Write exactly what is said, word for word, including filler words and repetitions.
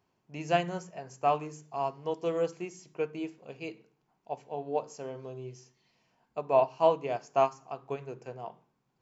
Designers and stylists are notoriously secretive ahead of award ceremonies about how their stars are going to turn out.